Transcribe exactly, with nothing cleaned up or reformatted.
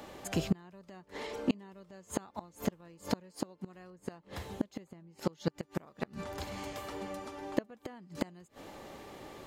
naroda i naroda sa ostrva iz Torresovog Moreuza, na čijoj zemlji slušate program. Dobar dan, danas